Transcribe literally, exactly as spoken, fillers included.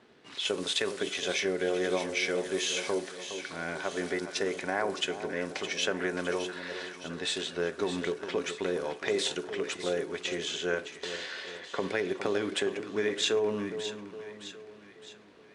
Some of the still pictures I showed earlier on showed this hub uh, having been taken out of the main clutch assembly in the middle, and this is the gummed up clutch plate or pasted up clutch plate, which is uh, completely polluted with its own